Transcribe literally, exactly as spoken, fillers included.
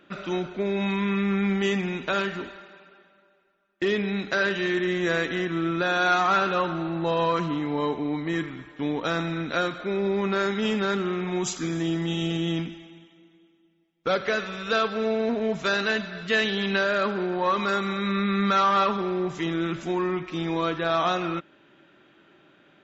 من أجر إن أجري إلا على الله وأمرت أن أكون من المسلمين فكذبوه فنجيناه ومن معه في الفلك وجعلنا